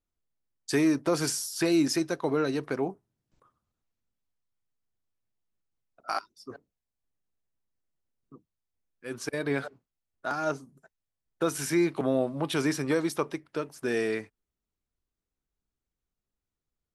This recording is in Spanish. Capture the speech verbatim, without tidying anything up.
Sí, entonces, sí, hay- sí hay Taco Bell allá en Perú. Ah, en serio. Ah, entonces sí, como muchos dicen, yo he visto TikToks de,